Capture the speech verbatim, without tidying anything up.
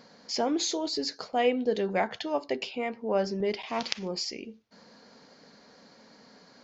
Some sources claim the director of the camp was Midhat Mursi.